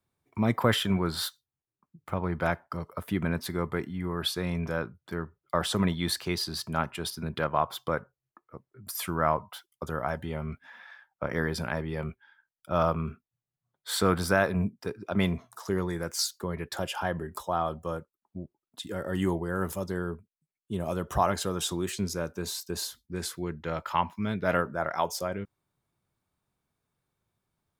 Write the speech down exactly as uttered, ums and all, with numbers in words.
My question was probably back a, a few minutes ago, but you were saying that there are so many use cases, not just in the DevOps, but uh, throughout other I B M uh, areas in I B M. Um, so does that, in, th- I mean, clearly that's going to touch hybrid cloud, but w- do- are, are you aware of other, you know, other products or other solutions that this this this would uh, complement that are that are outside of?